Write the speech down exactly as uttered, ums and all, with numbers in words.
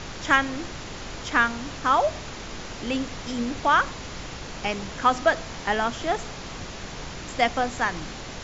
Chan Chang-Hao, Linn Ying-Hua, and Cuthbert Aloysius Shepherdson.